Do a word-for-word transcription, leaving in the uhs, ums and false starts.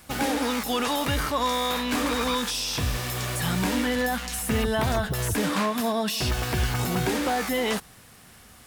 اون غروب خاموش، تمام لحظه لحظه هاش خوب و بده